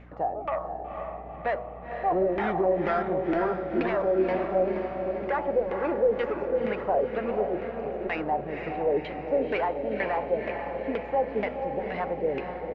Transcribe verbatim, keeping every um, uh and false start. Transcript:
But... Oh, are you going back and forth? No, no. Doctor Bill, we were just extremely close. Let me just explain that whole situation. Seriously, I seen her that day. She had said she had to have a date.